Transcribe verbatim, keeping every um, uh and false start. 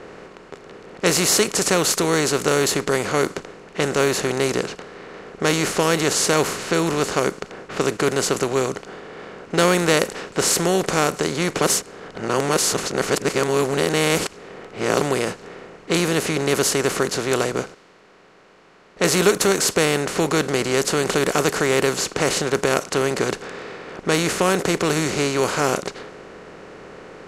As you seek to tell stories of those who bring hope and those who need it, may you find yourself filled with hope for the goodness of the world, knowing that the small part that you play, even if you never see the fruits of your labour. As you look to expand For Good Media to include other creatives passionate about doing good, may you find people who hear your heart